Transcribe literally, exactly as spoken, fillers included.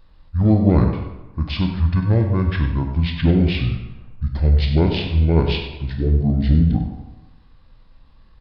You are right, except you did not mention that this jealousy becomes less and less as one grows older.